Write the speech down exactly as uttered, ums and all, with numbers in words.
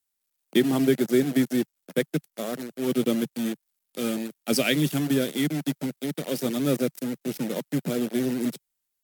Eben haben wir gesehen, wie sie weggetragen wurde, damit die, ähm, also eigentlich haben wir ja eben die konkrete Auseinandersetzung zwischen der Occupy-Bewegung und